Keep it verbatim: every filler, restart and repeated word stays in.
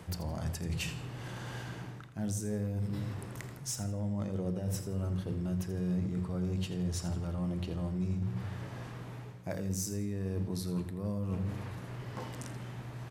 طاعتک. عرض سلام و ارادت دارم خدمت یکایک سروران گرامی، اعزه بزرگوار،